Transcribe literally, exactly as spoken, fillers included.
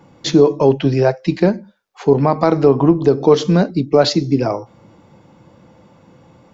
De formació autodidàctica, formà part del grup de Cosme i Plàcid Vidal.